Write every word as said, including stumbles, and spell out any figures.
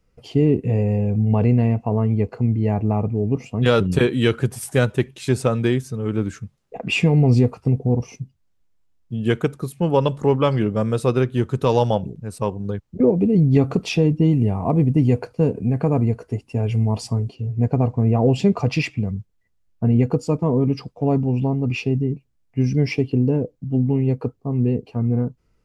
Ki e, marinaya falan yakın bir yerlerde olursan Ya ki te- yakıt isteyen tek kişi sen değilsin, öyle düşün. ya bir şey olmaz, yakıtını korursun. Yakıt kısmı bana problem geliyor. Ben mesela direkt yakıt alamam hesabındayım. Yo, bir de yakıt şey değil ya. Abi bir de yakıtı, ne kadar yakıta ihtiyacın var sanki. Ne kadar kolay. Ya o senin kaçış planı. Hani yakıt zaten öyle çok kolay bozulan da bir şey değil. Düzgün şekilde bulduğun yakıttan bir kendine